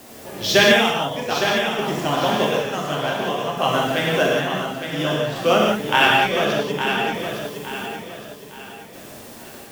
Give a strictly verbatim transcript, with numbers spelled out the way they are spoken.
Jamais jamais qui s'entend dans un bateau pendant vingt millions de tonnes à la